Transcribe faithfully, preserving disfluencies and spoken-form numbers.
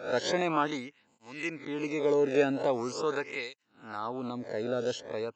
ರಕ್ಷಣೆ ಮಾಡಿ ಮುಂದಿನ ಪೀಳಿಗೆಗಳವ್ರಿಗೆ ಅಂತ ಉಳಿಸೋದಕ್ಕೆ ನಾವು ನಮ್ಮ ಕೈಲಾದಷ್ಟು ಪ್ರಯತ್ನ